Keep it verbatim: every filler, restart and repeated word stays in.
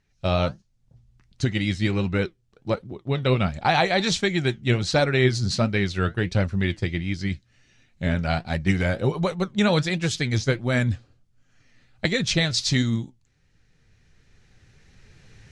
Uh, took it easy a little bit. What, what don't I? I? I just figured that, you know, Saturdays and Sundays are a great time for me to take it easy, and uh, I do that. But, but, you know, what's interesting is that when I get a chance to